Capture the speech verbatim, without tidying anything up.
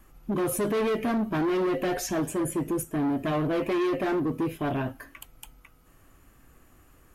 Gozotegietan panelletak saltzen zituzten eta ordaitegietan butifarrak.